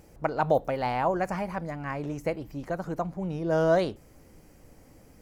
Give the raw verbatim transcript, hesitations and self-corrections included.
ระบบไปแล้วแล้วจะให้ทำยังไงรีเซ็ตอีกทีก็คือต้องพรุ่งนี้เลย